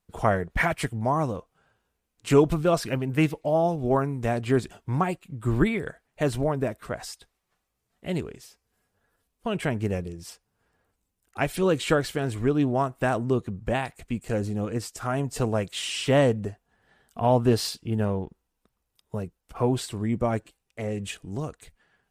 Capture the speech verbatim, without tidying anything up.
acquired, Patrick Marleau, Joe Pavelski. I mean, they've all worn that jersey. Mike Greer has worn that crest. Anyways, what I'm trying to get at is, I feel like Sharks fans really want that look back because, you know, it's time to, like, shed all this, you know, like, post-Reebok Edge look.